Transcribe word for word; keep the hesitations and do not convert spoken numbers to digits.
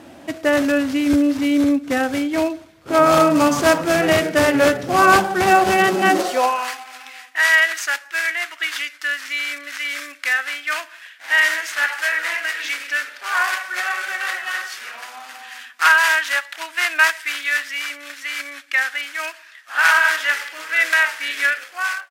Zim, zim, carillon, comment s'appelait-elle? Trois fleurs de la nation. Elle s'appelait Brigitte, zim, zim, carillon. Elle s'appelait Brigitte, trois fleurs de la nation. Ah, j'ai retrouvé ma fille, zim, zim, carillon. Ah, j'ai retrouvé ma fille, trois.